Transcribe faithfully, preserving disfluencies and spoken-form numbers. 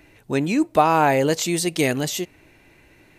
When you buy, let's use again, let's just